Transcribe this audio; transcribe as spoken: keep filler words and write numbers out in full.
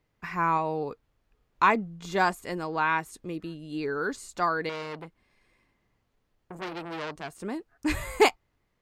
how I just in the last maybe year started reading the Old Testament.